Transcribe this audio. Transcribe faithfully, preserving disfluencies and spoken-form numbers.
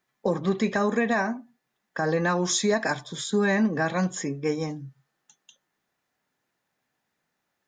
Ordutik aurrera, Kale Nagusiak hartu zuen garrantzi gehien.